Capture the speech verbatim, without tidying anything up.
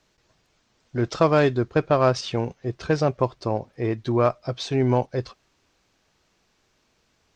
Le travail de préparation est très important et doit absolument être fait.